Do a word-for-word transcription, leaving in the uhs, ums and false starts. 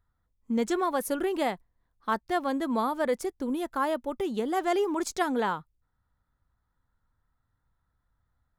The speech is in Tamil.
நிஜமாவா சொல்றீங்க? அத்தை வந்து மாவரைச்சு, துணிய காயப்போட்டு எல்லா வேலையும் முடிச்சுட்டாங்களா?